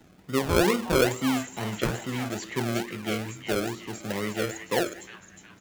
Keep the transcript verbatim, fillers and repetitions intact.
The ruling Pharisees unjustly discriminate against those whose marriages failed.